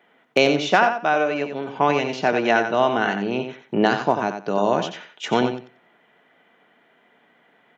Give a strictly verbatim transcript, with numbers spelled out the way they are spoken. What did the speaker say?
امشب برای اونها یعنی شب یلدا معنی نخواهد داشت، چون